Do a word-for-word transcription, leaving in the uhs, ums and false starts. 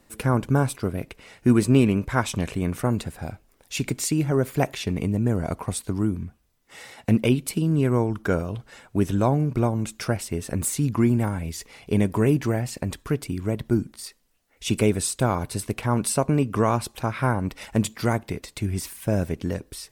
Count Mastrovic, who was kneeling passionately in front of her. She could see her reflection in the mirror across the room. An eighteen-year-old girl with long blonde tresses and sea-green eyes, in a grey dress and pretty red boots. She gave a start as the Count suddenly grasped her hand and dragged it to his fervid lips.